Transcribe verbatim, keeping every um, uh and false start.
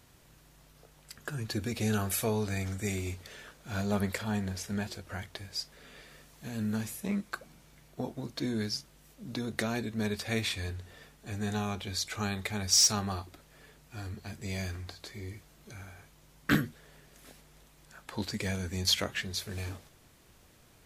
going to begin unfolding the uh, loving kindness, the metta practice. And I think what we'll do is do a guided meditation, and then I'll just try and kind of sum up um, at the end to uh, pull together the instructions for now.